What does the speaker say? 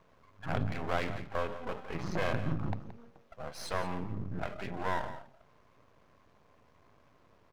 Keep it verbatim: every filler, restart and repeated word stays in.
had been right about what they said, while some had been wrong.